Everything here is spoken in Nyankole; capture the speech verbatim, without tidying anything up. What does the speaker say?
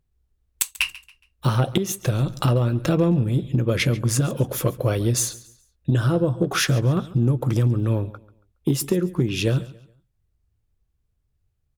Aha Easter abantu abamwe nibashaguza okufa kwa Yesu. Nihabaho okushaba n'okurya munonga. Easter erikwija